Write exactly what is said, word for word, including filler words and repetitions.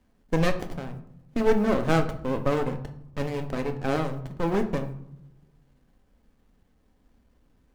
The next time he would know how to go about it, and he invited Alan to go with him.